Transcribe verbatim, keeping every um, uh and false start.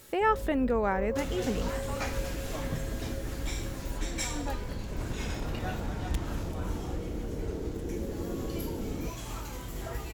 They often go out in the evening.